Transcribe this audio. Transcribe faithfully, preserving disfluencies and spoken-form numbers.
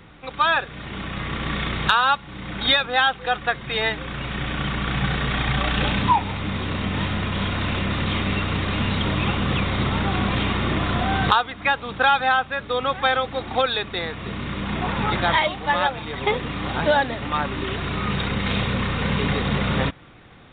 पर आप ये अभ्यास कर सकते हैं। अब इसका दूसरा अभ्यास है, दोनों पैरों को खोल लेते हैं ऐसे।